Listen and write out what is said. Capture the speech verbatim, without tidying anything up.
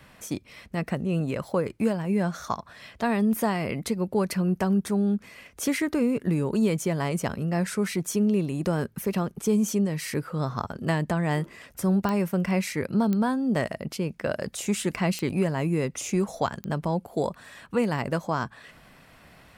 那肯定也会越来越好。当然在这个过程当中，其实对于旅游业界来讲，应该说是经历了一段非常艰辛的时刻哈。那当然从八月份开始，慢慢的这个趋势开始越来越趋缓，那包括未来的话